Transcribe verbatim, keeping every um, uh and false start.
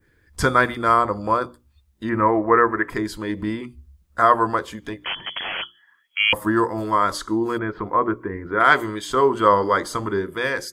ten ninety-nine a month, you know, whatever the case may be, however much you think for your online schooling and some other things. And I haven't even showed y'all like some of the advanced